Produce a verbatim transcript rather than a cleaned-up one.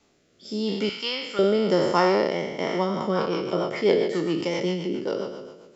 he began filming the fire and at one point it appeared to be getting bigger